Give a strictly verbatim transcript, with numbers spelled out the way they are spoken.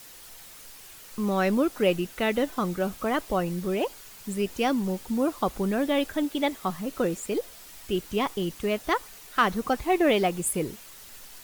মই মোৰ ক্ৰেডিট কাৰ্ডত সংগ্ৰহ কৰা পইণ্টবোৰে যেতিয়া মোক মোৰ সপোনৰ গাড়ীখন কিনাত সহায় কৰিছিল তেতিয়া এইটো এটা সাধুকথাৰ দৰে লাগিছিল।